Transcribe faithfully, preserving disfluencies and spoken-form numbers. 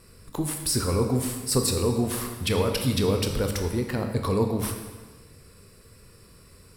Ków psychologów, socjologów, działaczki i działaczy praw człowieka, ekologów,